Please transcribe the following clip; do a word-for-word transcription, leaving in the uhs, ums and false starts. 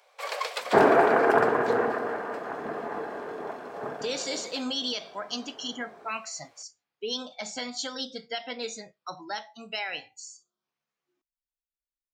This is immediate for indicator functions, being essentially the definition of left invariance.